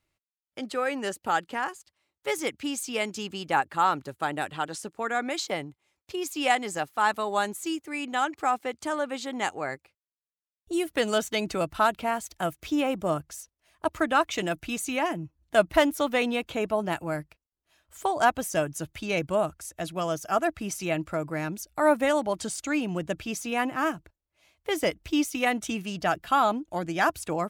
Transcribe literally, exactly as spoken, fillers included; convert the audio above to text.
Enjoying this podcast? Visit P C N T V dot com to find out how to support our mission. P C N is a five oh one c three nonprofit television network. You've been listening to a podcast of P A Books, a production of P C N, the Pennsylvania Cable Network. Full episodes of P A Books, as well as other P C N programs, are available to stream with the P C N app. Visit P C N T V dot com or the App Store